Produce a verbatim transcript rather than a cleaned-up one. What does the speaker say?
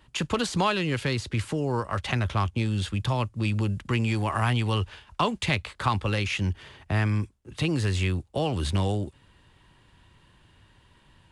to put a smile on your face before our ten o'clock news, we thought we would bring you our annual Outtech compilation. Um, things, as you always know,